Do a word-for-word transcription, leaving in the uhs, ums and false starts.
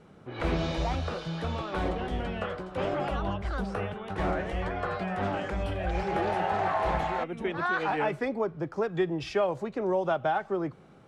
Thank you. Come on, between the two of you. I think what the clip didn't show, if we can roll that back really